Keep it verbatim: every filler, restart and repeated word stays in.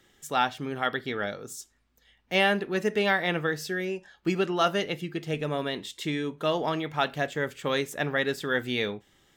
slash Moon Harbor Heroes. And with it being our anniversary, we would love it if you could take a moment to go on your podcatcher of choice and write us a review.